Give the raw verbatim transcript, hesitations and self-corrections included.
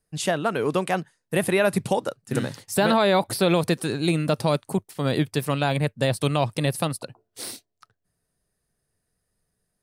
en källa nu och de kan referera till podden till och med. Sen Men... har jag också låtit Linda ta ett kort för mig utifrån lägenheten där jag står naken i ett fönster.